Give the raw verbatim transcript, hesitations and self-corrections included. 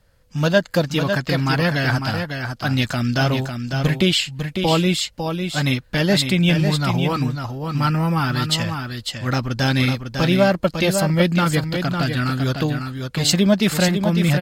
મદદ કરતી વખતે માર્યા ગયા હતા. અન્ય કામદારો બ્રિટિશ પોલિશ પોલિશ અને પેલેસ્ટિનિયન મૂળના હોવાનું માનવામાં આવે છે. વડાપ્રધાને પરિવાર પ્રત્યે સંવેદના વ્યક્ત કરતા જણાવ્યું હતું કે શ્રીમતી ફ્રેન્કોમની